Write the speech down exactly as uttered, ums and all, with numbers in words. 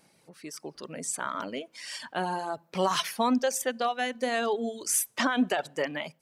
u fiskulturnoj sali, plafon da se dovede u standarde neke.